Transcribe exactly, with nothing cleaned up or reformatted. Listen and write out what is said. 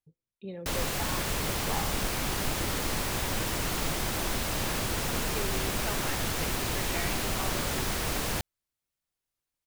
you know, give back as well. Thank you so much. Thank you for sharing all of this.